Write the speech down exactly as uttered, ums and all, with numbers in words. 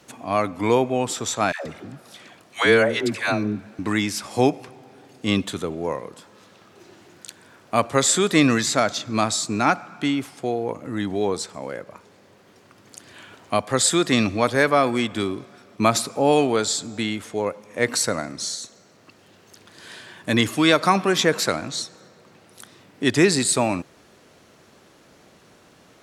our global society where it can breathe hope into the world. Our pursuit in research must not be for rewards, however. Our pursuit in whatever we do must always be for excellence. And if we accomplish excellence, it is its own